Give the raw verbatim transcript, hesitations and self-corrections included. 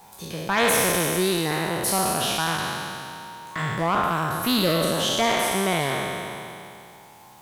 Die weiße Seele zur Schwarz. An Bord waren viele unserer stärksten Männer.